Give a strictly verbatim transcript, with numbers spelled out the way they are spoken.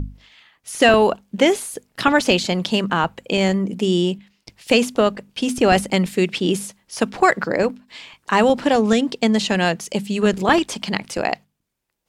So this conversation came up in the Facebook P C O S and Food Peace support group. I will put a link in the show notes if you would like to connect to it.